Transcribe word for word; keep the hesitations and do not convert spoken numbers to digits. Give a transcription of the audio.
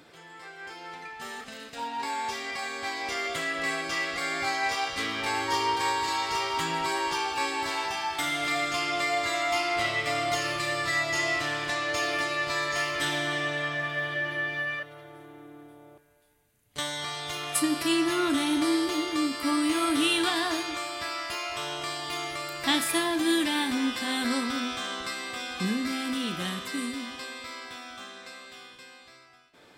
月の眠今宵はカサブランカを胸に抱く。